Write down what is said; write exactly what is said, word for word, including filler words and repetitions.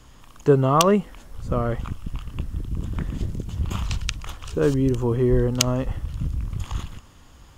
Denali. Sorry. So beautiful here at night.